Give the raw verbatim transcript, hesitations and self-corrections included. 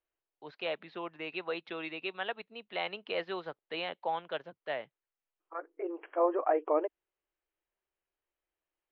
उसके एपिसोड देखे, वही चोरी देखे, मतलब इतनी प्लानिंग कैसे हो सकती है, कौन कर सकता है। और इनका वो जो आइकॉनिक